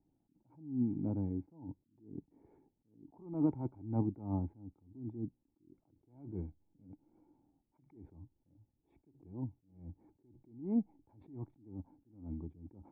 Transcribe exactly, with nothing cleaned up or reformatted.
한 나라에서 이제 코로나가 다 갔나 보다 생각하고 이제 대학을 학교에서 시켰대요. 예. 그랬더니 다시 확진자가 일어난 거죠. 그러니까